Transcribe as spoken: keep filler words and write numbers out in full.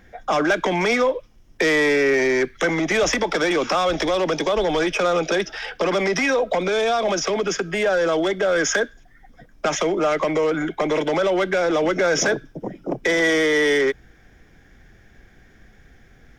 hablar conmigo, eh, permitido así, porque de ellos estaba veinticuatro, veinticuatro, como he dicho en la entrevista, pero permitido cuando yo llegaba como el segundo o tercer día de la huelga de set, la, la, cuando, cuando retomé la huelga, la huelga de set, eh,